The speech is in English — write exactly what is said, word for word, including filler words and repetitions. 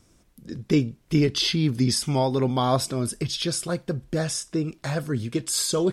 they they achieve these small little milestones. It's just like the best thing ever. You get so